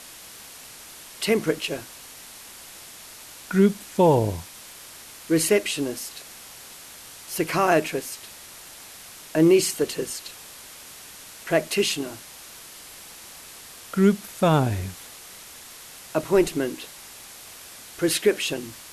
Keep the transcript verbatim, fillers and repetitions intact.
Temperature. Group four. Receptionist, psychiatrist, anaesthetist, practitioner. Group five. Appointment, prescription.